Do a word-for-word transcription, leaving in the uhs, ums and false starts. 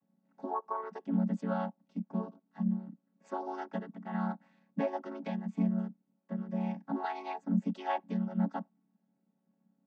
高校の時も私は結構あの総合学科だったから大学みたいな制度だったので、あんまりねその席替えっていうのがなか